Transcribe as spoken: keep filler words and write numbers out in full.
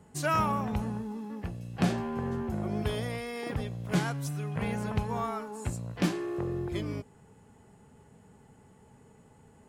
So maybe perhaps the reason was